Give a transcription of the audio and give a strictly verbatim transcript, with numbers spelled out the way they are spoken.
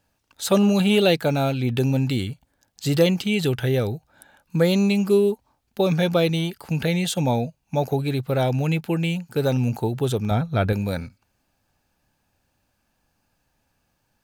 सनमही लाइकानआ लिरदोंमोन दि जिदाइनथि जौथाइयाव मेइडिंगु पम्हेइबानि खुंथायनि समाव मावख'गिरिफोरा मणिपुरनि गोदान मुंखौ बोजबना लादोंमोन।